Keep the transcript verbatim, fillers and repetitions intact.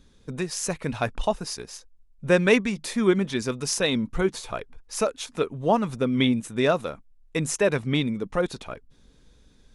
this second hypothesis, there may be two images of the same prototype, such that one of them means the other, instead of meaning the prototype.